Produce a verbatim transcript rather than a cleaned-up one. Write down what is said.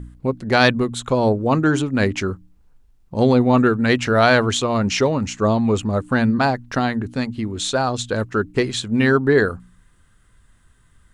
what the guidebooks call wonders of nature. Only wonder of nature I ever saw in Schoenstrom was my friend Mac trying to think he was soused after a case of near beer.